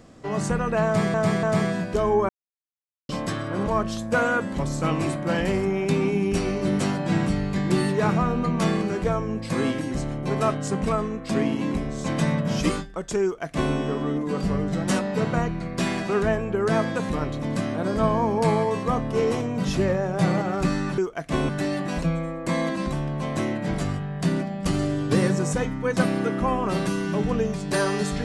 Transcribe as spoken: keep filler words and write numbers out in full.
Or settle down, down, down, go and watch the possums play. Me a home among the gum trees with lots of plum trees. Sheep or two, a kangaroo, a closing out the back, veranda out the front, and an old rocking chair. There's a Safeways up the corner, a Woolies down the street.